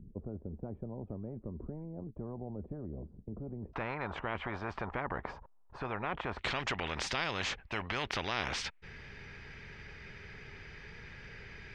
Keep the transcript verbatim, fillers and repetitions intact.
Sofas and sectionals are made from premium, durable materials, including stain and scratch-resistant fabrics. So they're not just comfortable and stylish, they're built to last.